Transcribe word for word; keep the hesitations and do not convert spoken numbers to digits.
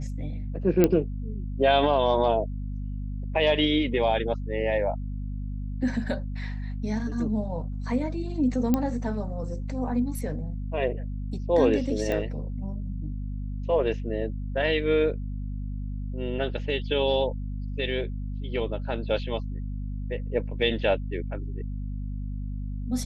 ですね。いや、まあまあまあ、流行りではありますね、エーアイ は。いやーもう、流行りにとどまらず多分もうずっとありますよね。はい。一そうで旦出てきちゃうすね。と。うん。そうですね。だいぶ、うん、なんか成長してる企業な感じはしますね。べやっぱベンチャーっていう感じで。もし